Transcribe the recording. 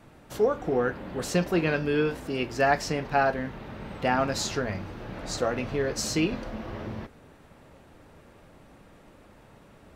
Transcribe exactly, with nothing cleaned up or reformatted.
four chord, we're simply going to move the exact same pattern down a string, starting here at C,